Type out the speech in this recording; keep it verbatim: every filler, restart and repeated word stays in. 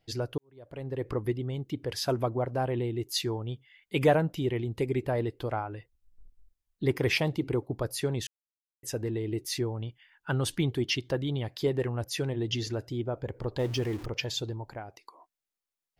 legislatori a prendere provvedimenti per salvaguardare le elezioni e garantire l'integrità elettorale. Le crescenti preoccupazioni sulla sicurezza delle elezioni hanno spinto i cittadini a chiedere un'azione legislativa per proteggere il processo democratico.